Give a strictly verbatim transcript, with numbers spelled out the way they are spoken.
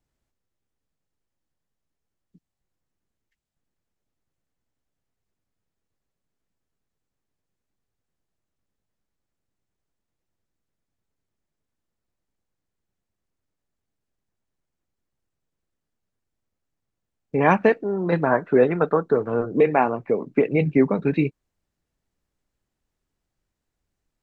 Thế á, sếp bên bà thứ đấy, nhưng mà tôi tưởng là bên bà là kiểu viện nghiên cứu các thứ gì.